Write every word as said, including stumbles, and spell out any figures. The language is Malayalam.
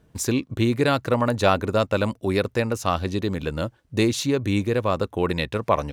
സിൽ ഭീകരാക്രമണ ജാഗ്രതാ തലം ഉയർത്തേണ്ട സാഹചര്യമില്ലെന്ന് ദേശീയ ഭീകരവാദ കോഡിനേറ്റർ പറഞ്ഞു.